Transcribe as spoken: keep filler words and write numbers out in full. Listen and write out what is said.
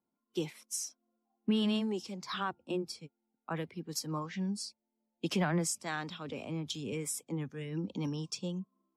gifts, meaning we can tap into other people's emotions. We can understand how their energy is in a room, in a meeting,